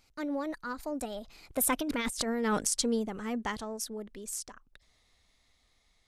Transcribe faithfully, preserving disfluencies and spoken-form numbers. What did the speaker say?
On one awful day, the second master announced to me that my battles would be stopped.